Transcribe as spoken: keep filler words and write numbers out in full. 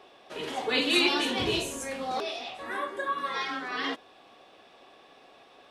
When you think this.